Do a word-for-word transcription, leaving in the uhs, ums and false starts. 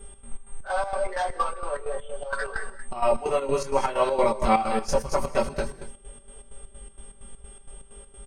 mudan wasiir waxaa inooga warantaa safarkaad ku tagtay